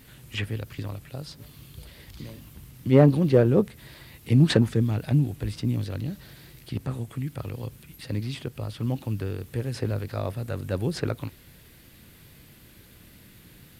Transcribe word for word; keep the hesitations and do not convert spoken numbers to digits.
j'ai fait la prison à la place. Mais il y a un grand dialogue, et nous, ça nous fait mal, à nous, aux Palestiniens et aux Israéliens, qui n'est pas reconnu par l'Europe. Ça n'existe pas. Seulement quand Pérez est là avec Arafat, Davos, c'est là qu'on...